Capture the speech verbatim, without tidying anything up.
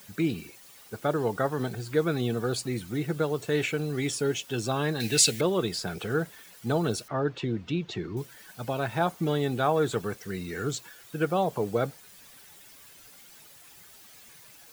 B. The federal government has given the university's Rehabilitation, Research, Design, and Disability Center, known as R two D two, about a half million dollars over three years to develop a web